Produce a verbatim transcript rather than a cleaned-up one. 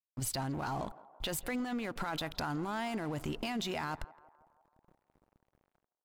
jobs done well. Just bring them your project online or with the Angie app,